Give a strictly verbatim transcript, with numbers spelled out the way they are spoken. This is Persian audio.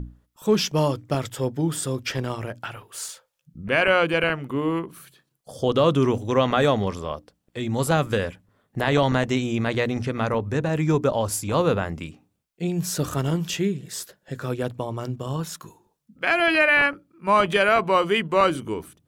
خوش باد بر تو بوس و کنار عروس. برادرم گفت خدا دروغگو را میامرزاد. ای مزور، نیامده ای مگر اینکه مرا ببری و به آسیا ببندی؟ این سخنان چیست؟ حکایت با من بازگو. برادرم ماجرا با وی باز گفت.